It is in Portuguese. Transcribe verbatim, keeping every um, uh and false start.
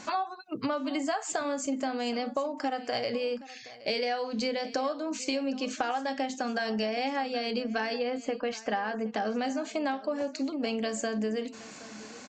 uma mobilização, assim, também, né? Pô, o cara tá, ele, ele é o diretor de um filme que fala da questão da guerra e aí ele vai e é sequestrado e tal, mas no final correu tudo bem, graças a Deus. Ele